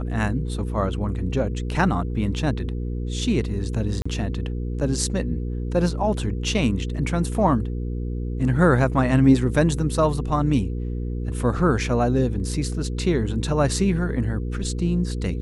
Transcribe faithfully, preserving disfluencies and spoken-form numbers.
and, so far as one can judge, cannot be enchanted. She it is that is enchanted, that is smitten, that is altered, changed, and transformed. In her have my enemies revenged themselves upon me, and for her shall I live in ceaseless tears until I see her in her pristine state.